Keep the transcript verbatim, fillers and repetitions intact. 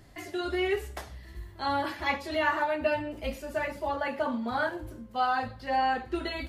Let's do this. Uh, actually, I haven't done exercise for like a month, but uh, today